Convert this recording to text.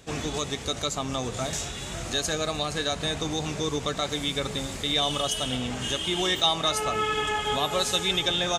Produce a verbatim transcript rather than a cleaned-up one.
उनको बहुत दिक्कत का सामना होता है। जैसे अगर हम वहाँ से जाते हैं तो वो हमको रोका टाके भी करते हैं कि ये आम रास्ता नहीं है, जबकि वो एक आम रास्ता है। वहाँ पर सभी निकलने वाले